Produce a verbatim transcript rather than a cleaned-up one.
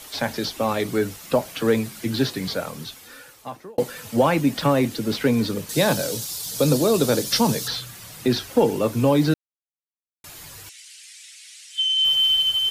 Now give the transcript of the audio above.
satisfied with doctoring existing sounds. After all, why be tied to the strings of a piano when the world of electronics is full of noises?